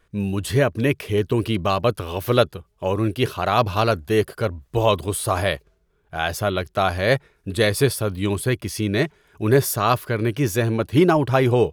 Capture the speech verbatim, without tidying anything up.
مجھے اپنے کھیتوں کی بابت غفلت اور ان کی خراب حالت دیکھ کر بہت غصہ ہے۔ ایسا لگتا ہے جیسے صدیوں سے کسی نے انہیں صاف کرنے کی زحمت ہی نہ اٹھائی ہو۔